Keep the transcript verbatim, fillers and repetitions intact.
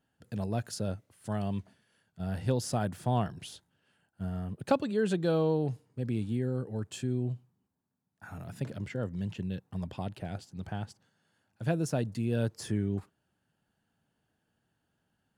and Alexa from uh, Hillside Farms. Um, a couple years ago, maybe a year or two, I don't know, I think I'm sure I've mentioned it on the podcast in the past. I've had this idea to